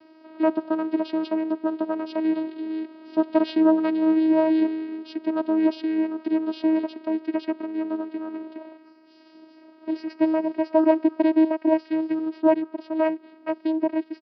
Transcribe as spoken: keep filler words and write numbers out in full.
La totale dimensione non può salire. Forse va una nuova si te la doy así, no tiene una sola, se te tira se aprendiendo continuamente. El sistema de restaurante previa la creación de un usuario personal a fin de registrar